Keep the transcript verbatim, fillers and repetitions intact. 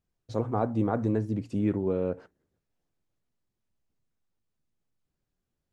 صلاح معدي معدي الناس دي بكتير و...